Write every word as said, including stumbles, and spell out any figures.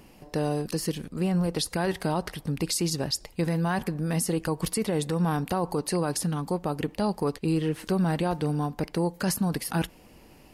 Tas ir viena lieta, ir skaidri, ka atkritumi tiks izvesti. Jo vienmēr, kad mēs arī kaut kur citreiz domājam talkot, cilvēki sanāk kopā grib talkot, ir tomēr jādomā par to, kas notiks ar